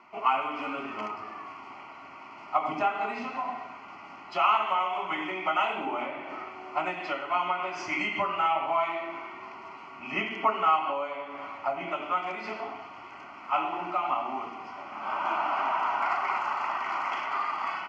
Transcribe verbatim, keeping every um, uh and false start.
આયોજન જ નહોતું. આપ વિચાર કરી શકો, ચાર માળનું બિલ્ડિંગ બનાવ્યું હોય અને ચડવા માટે સીડી પણ ના હોય, લિફ્ટ પણ ના હોય. આવી કલ્પના કરી શકો? આ લોકોનું કામ આવું હતું.